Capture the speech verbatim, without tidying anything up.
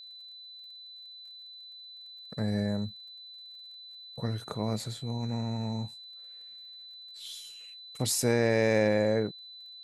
Eh, qualcosa sono... Forse